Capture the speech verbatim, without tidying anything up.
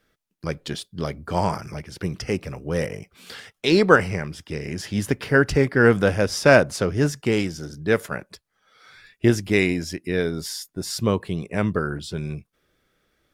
like just like gone, like it's being taken away. Abraham's gaze, he's the caretaker of the Hesed, so his gaze is different. His gaze is the smoking embers and